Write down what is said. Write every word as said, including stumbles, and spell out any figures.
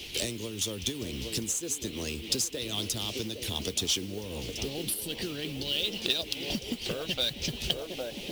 anglers are doing consistently to stay on top in the competition world. The old flickering blade? Yep. Perfect. Perfect.